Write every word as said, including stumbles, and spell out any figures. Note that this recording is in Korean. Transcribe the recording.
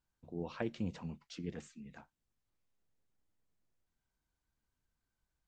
하이킹에 정을 붙이게 됐습니다.